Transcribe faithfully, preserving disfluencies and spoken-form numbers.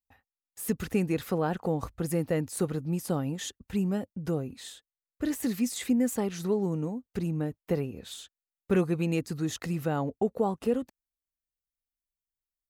Se pretender falar com o representante sobre admissões, prima dois. Para serviços financeiros do aluno, prima três. Para o gabinete do escrivão ou qualquer outro